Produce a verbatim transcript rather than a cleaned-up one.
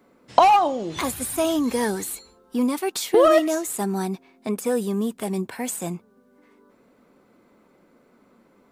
Oh! As the saying goes, you never truly what? know someone until you meet them in person.